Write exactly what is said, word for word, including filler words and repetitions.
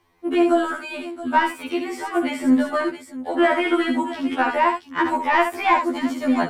बेंगलुरुनि बास टिकेटनि सोमोन्दै सोंदोंमोन अब्ला रेलवे बुकिं क्लार्कआ आंखौ गाज्रि आखु दिन्थिदोंमोन।